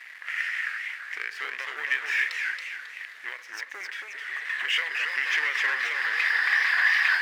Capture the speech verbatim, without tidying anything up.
То есть он доходит двадцать секунд. Мешалка включилась работать.